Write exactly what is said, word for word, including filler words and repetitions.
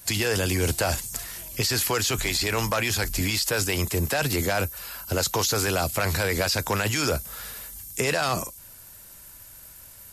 Costilla de la Libertad. Ese esfuerzo que hicieron varios activistas de intentar llegar a las costas de la Franja de Gaza con ayuda. Era